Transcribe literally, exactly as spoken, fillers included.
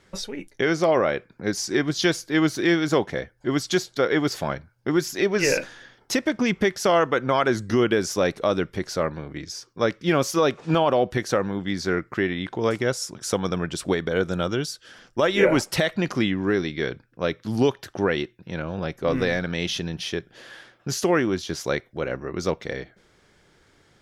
week? It was all right. It's it was just it was it was okay. It was just uh, it was fine. It was it was yeah. typically Pixar, but not as good as like other Pixar movies. Like, you know, so like not all Pixar movies are created equal, I guess. Like some of them are just way better than others. Lightyear yeah. was technically really good. Like looked great, you know, like all mm. the animation and shit. The story was just like whatever. It was okay.